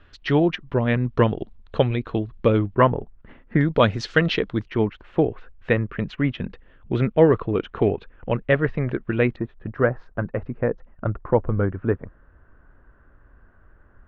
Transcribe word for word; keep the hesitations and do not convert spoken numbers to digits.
George Brian Brummell, commonly called Beau Brummell, who, by his friendship with George the Fourth, then Prince Regent, was an oracle at court on everything that related to dress and etiquette and the proper mode of living.